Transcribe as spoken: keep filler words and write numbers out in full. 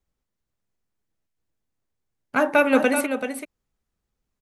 Ay, Pablo, parece, lo parece.